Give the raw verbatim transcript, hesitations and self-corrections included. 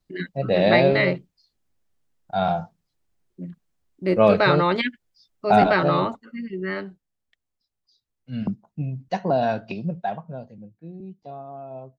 Thế để Bánh này. à Để tôi rồi bảo thế nó nhá. Tôi sẽ à bảo thế nó sắp xếp thời gian. ừ, ừ, chắc là kiểu mình tạo bất ngờ thì mình cứ cho